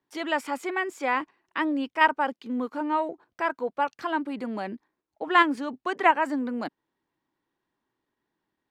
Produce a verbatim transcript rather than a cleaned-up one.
जेब्ला सासे मानसिया आंनि कार पार्किं मोखाङाव कारखौ पार्क खालामफैदोंमोन, अब्ला आं जोबोद रागा जोंदोंमोन।